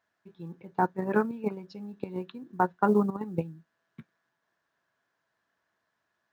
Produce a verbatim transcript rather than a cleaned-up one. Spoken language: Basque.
Eta Pedro Miguel Etxenikerekin bazkaldu nuen behin.